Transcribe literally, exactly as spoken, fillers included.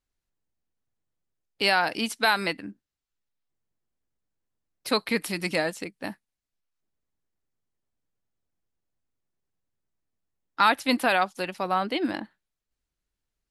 Ya hiç beğenmedim. Çok kötüydü gerçekten. Artvin tarafları falan değil mi?